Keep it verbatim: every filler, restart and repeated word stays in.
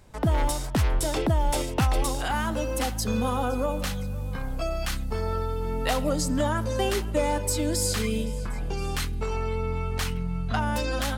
Love, the love, oh. I looked at tomorrow. There was nothing there to see.